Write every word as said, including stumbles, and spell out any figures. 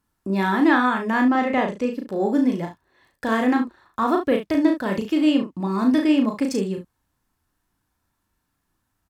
ഞാൻ ആ അണ്ണാന്മാരുടെ അടുത്തേക്ക് പോകുന്നില്ല, കാരണം അവ പെട്ടെന്ന് കടിക്കുകയും മാന്തുകയും ഒക്കെ ചെയ്യും.